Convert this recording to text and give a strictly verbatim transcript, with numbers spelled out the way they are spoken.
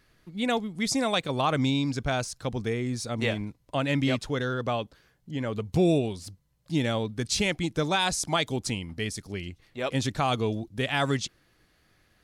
You know, we've seen like a lot of memes the past couple days. I mean, yeah. on N B A yep. Twitter about, you know, the Bulls, you know, the champion, the last Michael team, basically, yep. in Chicago. The average